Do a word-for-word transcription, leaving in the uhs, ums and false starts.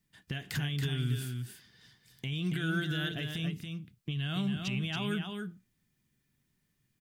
that kind, that kind of, of anger, anger that, that I think, I think you know, you know Jamie Allard